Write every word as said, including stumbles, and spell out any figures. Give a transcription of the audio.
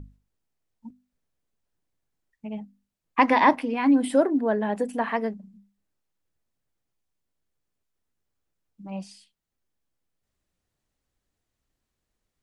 حاجة حاجة أكل يعني وشرب، ولا هتطلع حاجة؟ ماشي.